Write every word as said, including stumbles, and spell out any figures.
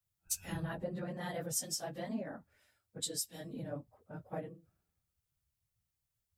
And I've been doing that ever since I've been here, which has been, you know, uh, quite a